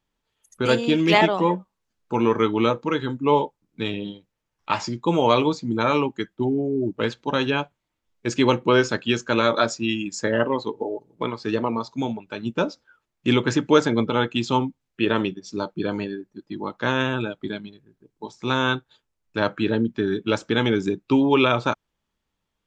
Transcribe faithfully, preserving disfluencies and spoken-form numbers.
Pero aquí Sí, en claro. México, por lo regular, por ejemplo, eh, así como algo similar a lo que tú ves por allá, es que igual puedes aquí escalar así cerros o, o, bueno, se llama más como montañitas. Y lo que sí puedes encontrar aquí son pirámides, la pirámide de Teotihuacán, la pirámide de Tepoztlán, la pirámide de- las pirámides de Tula, o sea,